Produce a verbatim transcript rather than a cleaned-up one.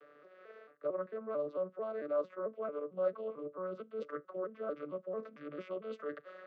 Governor Kim Reynolds on Friday announced her appointment of Michael Hooper as a district court judge in the fourth Judicial District.